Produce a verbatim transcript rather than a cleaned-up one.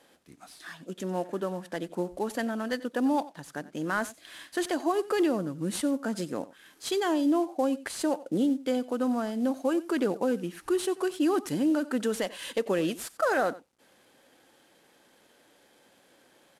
ています。はい、うちも子どもふたり高校生なのでとても助かっています。そして保育料の無償化事業、市内の保育所、認定こども園の保育料及び復職費を全額助成。えこれいつから